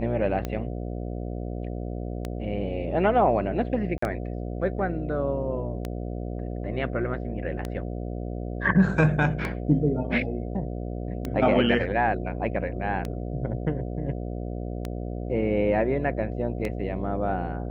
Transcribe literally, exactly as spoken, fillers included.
mi relación. Eh, no, no, bueno, no específicamente. Fue cuando tenía problemas en mi relación. hay, que, hay que arreglarlo, hay que arreglarlo. eh, había una canción que se llamaba